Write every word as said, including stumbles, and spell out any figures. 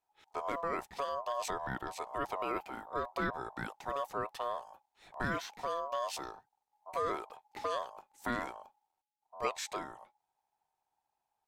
The number of clean diesel meters in North America will double by twenty fourteen. Where's clean diesel? Good, clean, fuel. Bridgestone.